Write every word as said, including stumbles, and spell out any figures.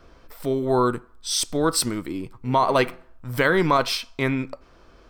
forward sports movie, mo- like very much in